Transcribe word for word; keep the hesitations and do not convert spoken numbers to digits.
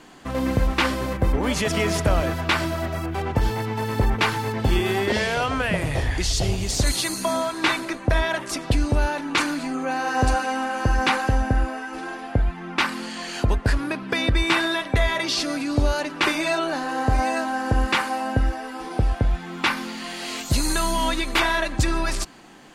We just getting started. Yeah, man. You say you're searching for a nigga that'll take you out and do you right. Well, come here, baby, and let daddy show you what it feel like. You know all you gotta do is